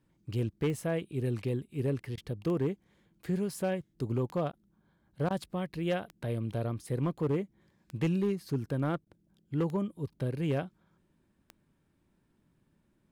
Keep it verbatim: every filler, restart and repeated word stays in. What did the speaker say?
ᱜᱮᱞᱯᱮᱥᱟᱭ ᱤᱨᱟᱹᱞᱜᱮᱞ ᱤᱨᱟᱹᱞ ᱠᱷᱨᱤᱥᱴᱟᱵᱫᱚ ᱨᱮ ᱯᱷᱤᱨᱳᱡ ᱥᱟᱦᱚ ᱛᱩᱜᱷᱞᱚᱠᱟᱜ ᱨᱟᱡᱽᱯᱟᱴ ᱨᱮᱭᱟᱜ ᱛᱟᱭᱚᱢ ᱫᱟᱨᱟᱢ ᱥᱮᱨᱢᱟ ᱠᱚᱨᱮ ᱫᱤᱞᱞᱤ ᱥᱩᱞᱛᱟᱱᱟᱛ ᱞᱚᱜᱚᱱ ᱩᱛᱛᱚᱨ ᱨᱮᱭᱟᱜ